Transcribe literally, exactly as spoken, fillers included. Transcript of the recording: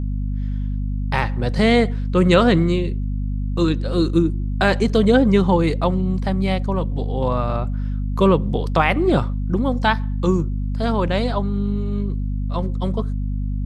À mà thế tôi nhớ hình như ừ ừ ừ à, ý tôi nhớ hình như hồi ông tham gia câu lạc bộ ờ, câu lạc bộ toán nhờ, đúng không ta? Ừ, thế hồi đấy ông ông ông có